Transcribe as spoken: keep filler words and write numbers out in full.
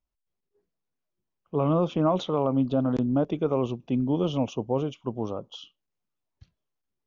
La nota final serà la mitjana aritmètica de les obtingudes en els supòsits proposats.